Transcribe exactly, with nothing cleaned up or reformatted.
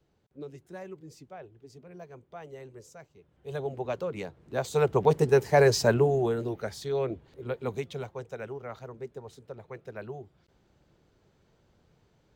Nos distrae lo principal, lo principal es la campaña, es el mensaje, es la convocatoria. Ya son las propuestas de trabajar en salud, en educación, lo, lo que he dicho en las cuentas de la luz, rebajaron veinte por ciento en las cuentas de la luz.